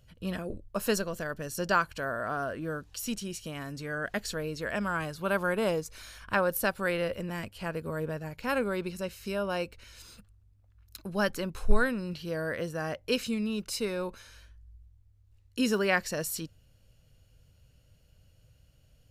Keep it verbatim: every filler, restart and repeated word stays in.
you know, a physical therapist, a doctor, uh, your C T scans, your x-rays, your M R Is, whatever it is, I would separate it in that category by that category, because I feel like what's important here is that if you need to easily access C T